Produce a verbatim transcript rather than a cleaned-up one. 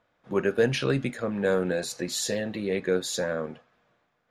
would eventually become known as the San Diego Sound.